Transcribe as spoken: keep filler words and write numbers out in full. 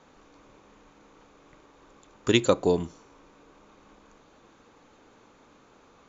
при каком